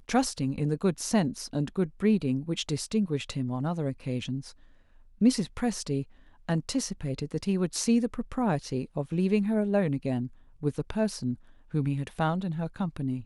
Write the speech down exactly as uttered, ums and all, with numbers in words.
Trusting in the good sense and good breeding which distinguished him on other occasions, Missus Presty anticipated that he would see the propriety of leaving her alone again with the person whom he had found in her company.